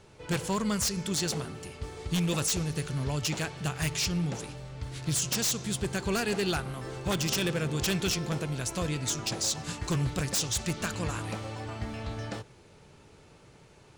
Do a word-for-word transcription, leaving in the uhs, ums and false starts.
Performance entusiasmanti, innovazione tecnologica da action movie. Il successo più spettacolare dell'anno, oggi celebra duecentocinquantamila storie di successo con un prezzo spettacolare.